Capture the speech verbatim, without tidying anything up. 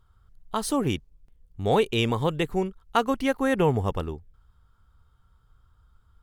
আচৰিত! মই এই মাহত দেখোন আগতীয়াকৈয়ে দৰমহা পালোঁ!